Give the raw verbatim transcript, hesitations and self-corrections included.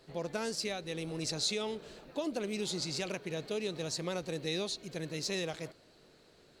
Importancia de la inmunización contra el virus incisional respiratorio entre la semana treinta y dos y treinta y seis de la gestación.